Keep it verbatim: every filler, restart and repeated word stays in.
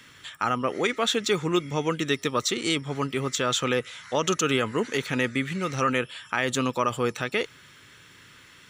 আর আমরা ওই পাশের যে হলুদ ভবনটি দেখতে পাচ্ছি এই ভবনটি হচ্ছে আসলে অডিটোরিয়াম রুম। এখানে বিভিন্ন ধরনের আয়োজনও করা হয়ে থাকে।